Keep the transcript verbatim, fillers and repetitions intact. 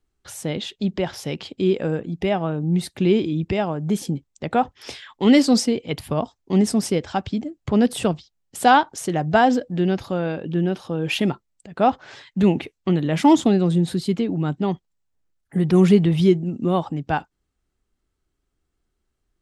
sèche, hyper sec et euh, hyper euh, musclé et hyper euh, dessiné. D'accord ? On est censé être fort, on est censé être rapide pour notre survie. Ça, c'est la base de notre, de notre schéma. D'accord ? Donc, on a de la chance, on est dans une société où maintenant, le danger de vie et de mort n'est pas